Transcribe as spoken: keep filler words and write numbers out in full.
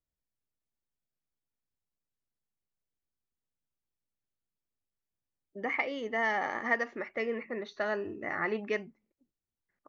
ده حقيقي، ده هدف محتاج ان احنا نشتغل عليه بجد.